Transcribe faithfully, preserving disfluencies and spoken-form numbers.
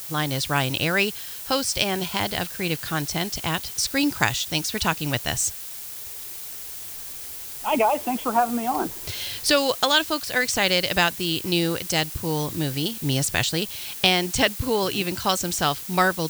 Line is Ryan Arey, host and head of creative content at Screen Crush. Thanks for talking with us. Hi, guys. Thanks for having me on. So a lot of folks are excited about the new Deadpool movie, me especially, and Deadpool even calls himself Marvel